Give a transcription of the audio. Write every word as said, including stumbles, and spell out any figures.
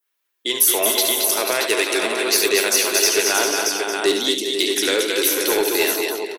INFONT travaille avec de nombreuses fédérations nationales, des ligues et clubs de foot européens.